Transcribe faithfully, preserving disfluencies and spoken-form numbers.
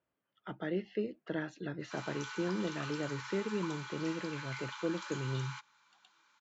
Aparece tras la desaparición de la Liga de Serbia y Montenegro de waterpolo femenino.